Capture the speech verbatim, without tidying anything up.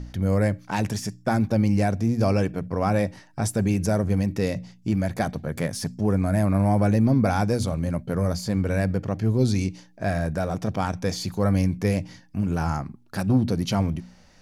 ultime ore altri settanta miliardi di dollari per provare a stabilizzare ovviamente il mercato, perché seppure non è una nuova Lehman Brothers, o almeno per ora sembrerebbe proprio così, eh, dall'altra parte sicuramente la caduta, diciamo, di